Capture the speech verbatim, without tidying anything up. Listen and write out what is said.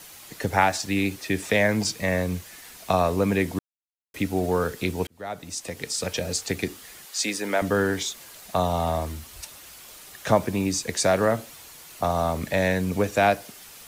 capacity to fans and uh, limited group people were able to grab these tickets, such as ticket season members, um, companies, et cetera. Um, and with that,